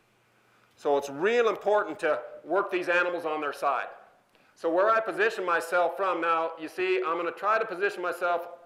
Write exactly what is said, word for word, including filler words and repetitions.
So it's real important to work these animals on their side. So where I position myself from, now you see I'm going to try to position myself